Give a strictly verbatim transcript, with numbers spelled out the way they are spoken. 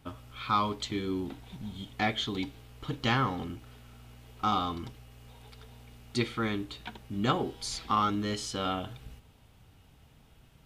how to actually put down um, different notes on this uh,